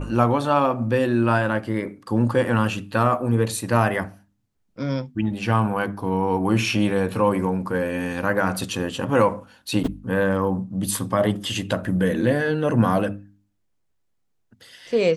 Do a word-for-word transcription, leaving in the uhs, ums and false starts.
La cosa bella era che comunque è una città universitaria, Mm. quindi diciamo, ecco, vuoi uscire, trovi comunque ragazzi, eccetera, eccetera. Però sì, eh, ho visto parecchie città più belle, è normale. Sì,